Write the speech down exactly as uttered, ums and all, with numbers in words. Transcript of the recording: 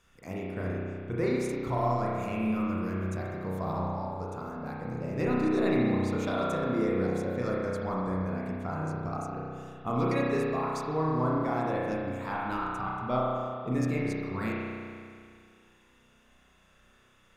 any credit. But they used to call like hanging on the rim a technical foul all the time back in the day. They don't do that anymore. So shout out to N B A refs. I feel like that's one thing that I can find as a positive. Um, looking at this box score, one guy that I feel like we have not talked about in this game is Grant